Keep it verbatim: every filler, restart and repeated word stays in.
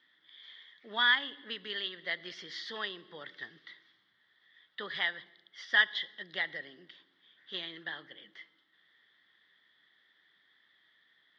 Why we believe that this is so important to have such a gathering here in Belgrade.